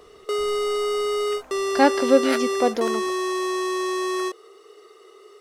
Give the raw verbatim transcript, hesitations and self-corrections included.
Как выглядит подонок?